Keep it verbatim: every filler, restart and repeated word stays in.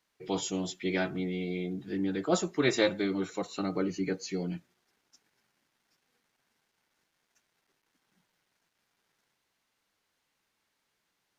possono spiegarmi determinate cose, oppure serve per forza una qualificazione?